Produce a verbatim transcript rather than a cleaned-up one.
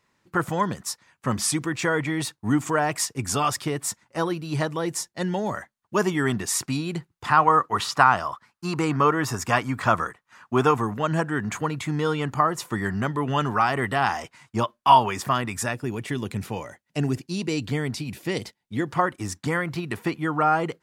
Performance, from superchargers, roof racks, exhaust kits, L E D headlights, and more. Whether you're into speed, power, or style, eBay Motors has got you covered. With over one hundred twenty-two million parts for your number one ride or die, you'll always find exactly what you're looking for. And with eBay Guaranteed Fit, your part is guaranteed to fit your ride